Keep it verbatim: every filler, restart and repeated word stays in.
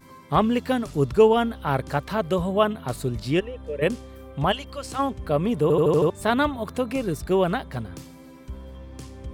ᱟᱢ ᱞᱮᱠᱟᱱ ᱩᱫᱽᱜᱟᱹᱣᱟᱱ ᱟᱨ ᱠᱟᱛᱷᱟ ᱫᱚᱦᱚᱣᱟᱱ ᱟᱹᱥᱩᱞ ᱡᱤᱭᱟᱹᱞᱤ ᱠᱚᱨᱮᱱ ᱢᱟᱹᱞᱤᱠ ᱠᱚ ᱥᱟᱶ ᱠᱟᱹᱢᱤ ᱫᱚ ᱥᱟᱱᱟᱢ ᱚᱠᱛᱚ ᱜᱮ ᱨᱟᱹᱥᱠᱟᱹᱣᱟᱱᱟᱜ ᱠᱟᱱᱟ ᱾